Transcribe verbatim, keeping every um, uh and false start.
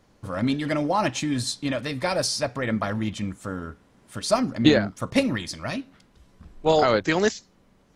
I mean, you're going to want to choose, you know, they've got to separate them by region for, for some, I mean, yeah. for ping reason, right? Well, the only,